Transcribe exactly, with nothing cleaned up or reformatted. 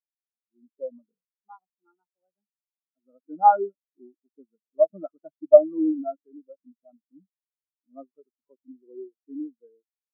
מה הרציונל מאחורי זה? אז הרציונל הוא כזה. דבר ראשון, זו החלטה שקיבלנו מאז שהיינו בעצם מסע אנשים. אני ממש זוכר את השיחות שאני ורועי עשינו